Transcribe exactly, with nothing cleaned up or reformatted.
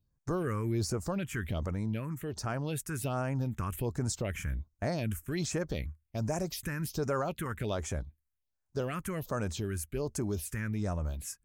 Burrow is the furniture company known for timeless design and thoughtful construction, and free shipping, and that extends to their outdoor collection. Their outdoor furniture is built to withstand the elements,